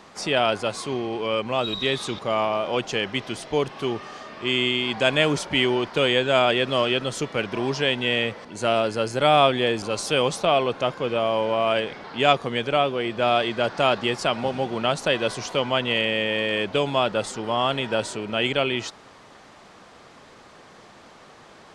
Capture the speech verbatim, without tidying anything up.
Za svu mladu djecu koja hoće biti u sportu i da ne uspiju, to je jedno, jedno super druženje za, za zdravlje, za sve ostalo, tako da ovaj, jako mi je drago i da, i da ta djeca mo, mogu nastaviti, da su što manje doma, da su vani, da su na igralištu.